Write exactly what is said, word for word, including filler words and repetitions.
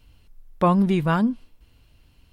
Bon vivant.